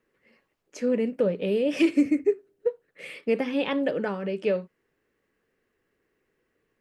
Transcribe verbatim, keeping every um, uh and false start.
Chưa đến tuổi ế. Người ta hay ăn đậu đỏ để kiểu